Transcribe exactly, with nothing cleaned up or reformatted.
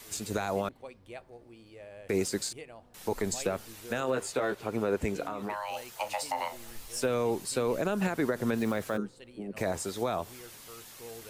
Listen to that one. Quite get what we, uh, Basics, you know, book and stuff. Now let's start talking about the things I'm really interested in. So, so, and I'm happy recommending my friend Cast as well.